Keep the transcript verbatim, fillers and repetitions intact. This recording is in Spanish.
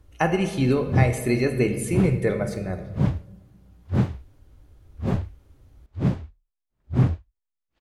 Ha dirigido a estrellas del cine internacional.